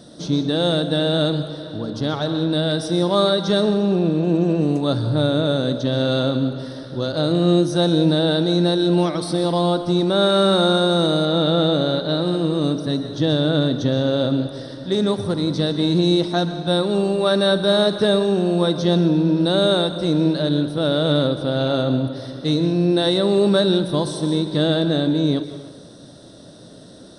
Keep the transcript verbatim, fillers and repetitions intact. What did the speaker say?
شدادا وجعلنا سراجا وهاجا وأنزلنا من المعصرات ماء ثجاجا لنخرج به حبا ونباتا وجنات ألفافا إن يوم الفصل كان ميقاتا